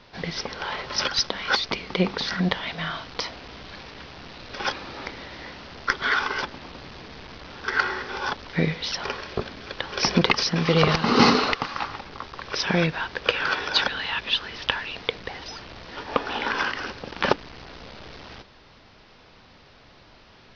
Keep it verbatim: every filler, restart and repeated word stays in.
busy lives, it's nice to take some time out. For yourself, to listen to some video. Sorry about the camera, it's really actually starting to piss me off.